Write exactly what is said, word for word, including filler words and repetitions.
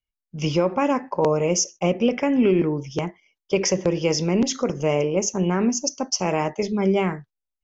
Δυο παρακόρες έπλεκαν λουλούδια και ξεθοριασμένες κορδέλες ανάμεσα στα ψαρά της μαλλιά.